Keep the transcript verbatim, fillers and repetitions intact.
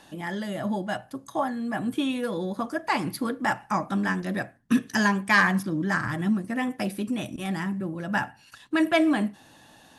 อย่างนั้นเลยโอ้โหแบบทุกคนแบบบางทีโอ้โหเขาก็แต่งชุดแบบออกกำลังกันแบบอลังการหรูหรานะเหมือนก็ตั้งไปฟิตเนสเนี่ยนะดูแล้วแบบมันเป็นเหมือน